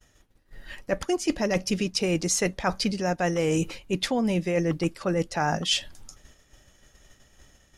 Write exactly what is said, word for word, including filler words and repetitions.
La principale activité de cette partie de la vallée est tournée vers le décolletage.